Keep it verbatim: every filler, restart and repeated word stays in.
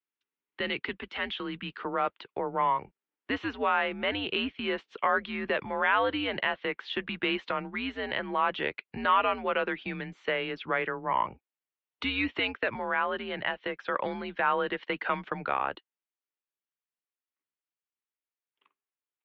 then it could potentially be corrupt or wrong. This is why many atheists argue that morality and ethics should be based on reason and logic, not on what other humans say is right or wrong. Do you think that morality and ethics are only valid if they come from God?